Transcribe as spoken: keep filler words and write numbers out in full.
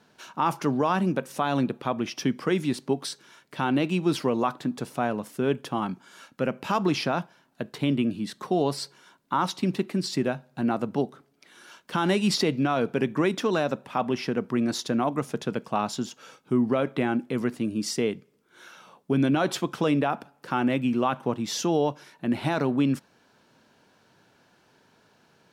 After writing but failing to publish two previous books, Carnegie was reluctant to fail a third time, but a publisher, attending his course, asked him to consider another book. Carnegie said no, but agreed to allow the publisher to bring a stenographer to the classes who wrote down everything he said. When the notes were cleaned up, Carnegie liked what he saw and How to Win